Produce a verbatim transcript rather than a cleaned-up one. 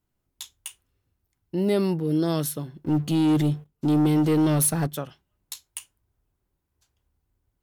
Nne m bụ nọọsụ nke iri n'ime ndị nọọsụ achọrọ.